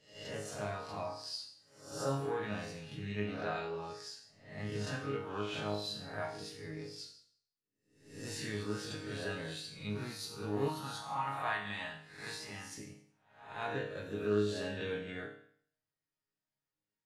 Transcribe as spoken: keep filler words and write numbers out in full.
TED-style talks, self-organizing community dialogues, and contemplative workshops and practice periods. This year's list of presenters includes the world's most quantified man, Chris Tansey, abbot of the village Zendo in New York,